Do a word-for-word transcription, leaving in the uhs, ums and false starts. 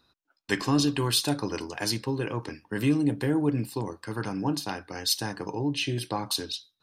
The closet door stuck a little as he pulled it open, revealing a bare wooden floor covered on one side by a stack of old shoes boxes.